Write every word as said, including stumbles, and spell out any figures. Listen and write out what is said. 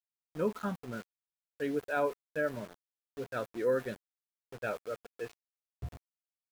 No compliment, say without ceremony, without the organ, without repetition.